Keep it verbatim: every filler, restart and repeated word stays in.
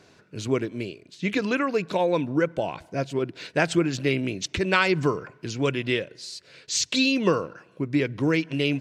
is what it means. You could literally call him ripoff. That's what, that's what his name means. Conniver is what it is. Schemer would be a great name